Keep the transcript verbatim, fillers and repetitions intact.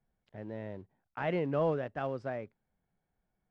And then I didn't know that that was like